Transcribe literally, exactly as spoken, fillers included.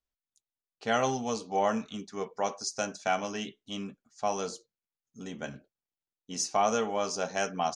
Carroll was born into a Protestant family in Fallersleben. His father was a headmaster.